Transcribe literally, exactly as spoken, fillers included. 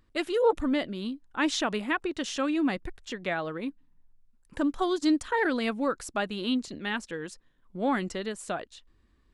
If you will permit me, I shall be happy to show you my picture gallery, composed entirely of works by the ancient masters, warranted as such.